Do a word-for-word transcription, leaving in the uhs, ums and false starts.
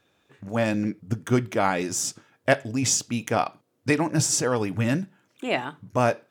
when the good guys at least speak up. They don't necessarily win. Yeah. But